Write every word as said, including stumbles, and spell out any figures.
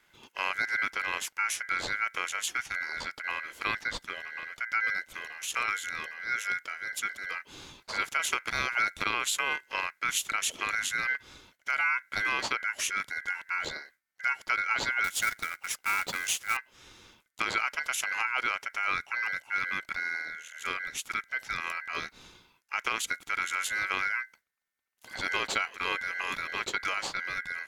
A vidíme teraz spôsoby života, že Svetý Jozefánu, Františkánu, Dominikánu, Salesiánu, Jezuita, Vincentina, Zevta sa práve krása a pestra sklariziam, ktorá prináša Duch Svätý do bázy, Duch, ktorý nazýva cirkev a spáteľstva. Takže a toto sa nahádza, a toto aj komunikujeme pri žiadnych stretnutiach, ale a další, ktoré zažívajú, že doča v rode, môže máte glase médium,